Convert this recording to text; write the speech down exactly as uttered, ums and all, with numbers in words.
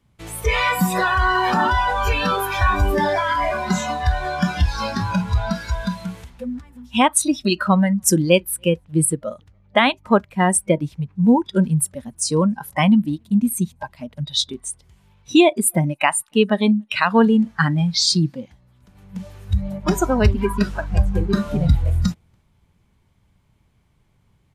Herzlich willkommen zu Let's Get Visible, dein Podcast, der dich mit Mut und Inspiration auf deinem Weg in die Sichtbarkeit unterstützt. Hier ist deine Gastgeberin Caroline Anne Schiebel. Unsere heutige Sichtbarkeitsheldin kennen vielleicht